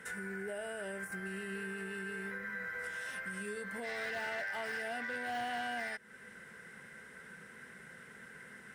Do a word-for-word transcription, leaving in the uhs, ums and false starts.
who loves me. You poured out all your blood